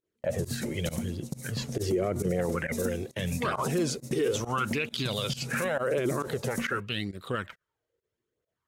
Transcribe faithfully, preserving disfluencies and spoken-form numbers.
at his, you know, his, his physiognomy or whatever, and and well, his his ridiculous hair and architecture being the correct